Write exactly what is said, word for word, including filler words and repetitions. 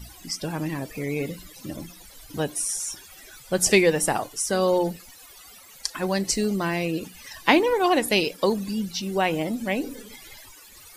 You still haven't had a period? No. Let's let's figure this out. So I went to my, I never know how to say it, O B G Y N, right?